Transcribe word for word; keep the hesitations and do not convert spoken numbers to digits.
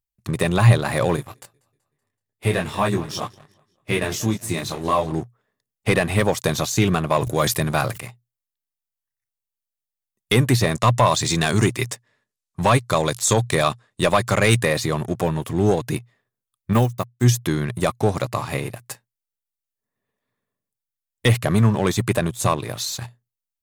miten lähellä he olivat. Heidän hajunsa, heidän suitsiensa laulu, heidän hevostensa silmänvalkuaisten välke. Entiseen tapaasi sinä yritit, vaikka olet sokea ja vaikka reiteesi on uponnut luoti, nousta pystyyn ja kohdata heidät. Ehkä minun olisi pitänyt sallia se.